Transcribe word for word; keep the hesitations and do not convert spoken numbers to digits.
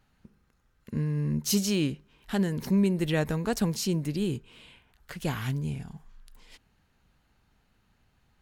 음, 지지하는 국민들이라던가 정치인들이 그게 아니에요.